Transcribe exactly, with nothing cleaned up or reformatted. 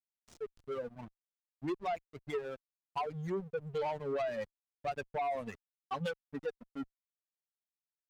six zero one. We'd like to hear how you've been blown away by the quality. I'll never forget the